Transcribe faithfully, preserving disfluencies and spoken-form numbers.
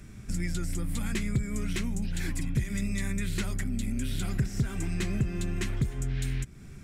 За словами вывожу, тебе меня не жалко, мне не жалко самому.